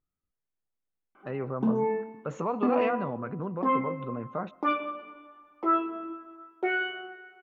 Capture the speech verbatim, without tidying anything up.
ايوه فاهم قصدي. بس برضه لا يعني هو مجنون برضه برضه، ده ما ينفعش.